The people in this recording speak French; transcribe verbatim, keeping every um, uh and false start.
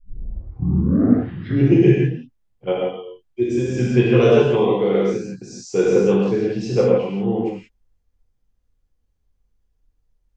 Euh, c'est c'est très dur à dire quand, quand c'est- ça, ça devient très difficile à partir du moment où